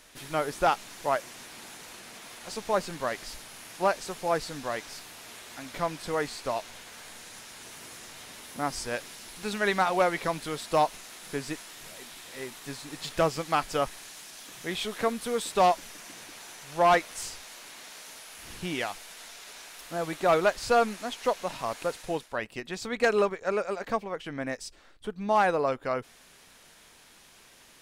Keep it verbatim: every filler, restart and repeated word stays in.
You've noticed that. Right. Let's apply some brakes. Let's apply some brakes. And come to a stop. That's it. It doesn't really matter where we come to a stop. Because it, it, it, does, it just doesn't matter. We shall come to a stop right here. There we go. Let's um let's drop the H U D. Let's pause brake it just so we get a little bit a, a couple of extra minutes to admire the loco.